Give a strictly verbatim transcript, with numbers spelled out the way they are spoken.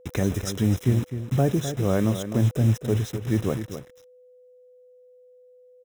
De Springfield, varios ciudadanos cuentan historias espirituales.